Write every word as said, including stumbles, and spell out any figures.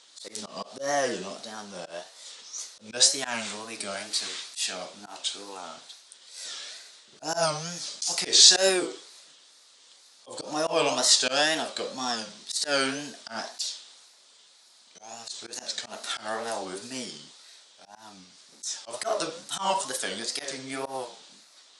So you're not up there, you're not down there. And that's the angle they're going to sharpen that tool out. Um, okay, so I've got my oil on my stone, I've got my stone at, well, I suppose that's kind of parallel with me. Um, I've got the half of the thing that's getting your